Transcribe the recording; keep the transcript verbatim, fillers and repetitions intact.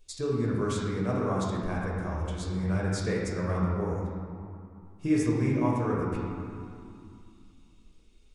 Still University and other osteopathic colleges in the United States and around the world. He is the lead author of the